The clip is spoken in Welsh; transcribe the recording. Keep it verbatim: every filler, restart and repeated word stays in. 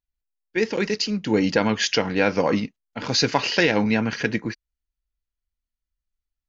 Beth oeddet ti'n dweud am Awstralia ddoe, achos efallai awn ni am ychydig wythnosau?